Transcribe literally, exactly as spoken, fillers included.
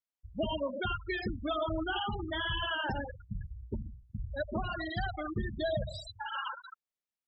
Wanna rock and roll all night and party every day.